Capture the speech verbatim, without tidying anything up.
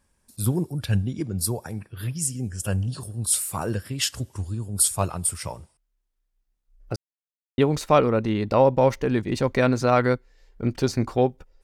so ein Unternehmen, so einen riesigen Sanierungsfall, Restrukturierungsfall anzuschauen? Also Sanierungsfall oder die Dauerbaustelle, wie ich auch gerne sage, im ThyssenKrupp,